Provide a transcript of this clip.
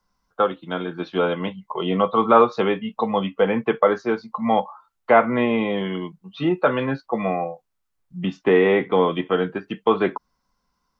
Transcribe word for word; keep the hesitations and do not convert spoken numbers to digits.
originales de Ciudad de México, y en otros lados se ve di como diferente, parece así como carne, sí, también es como bistec o diferentes tipos de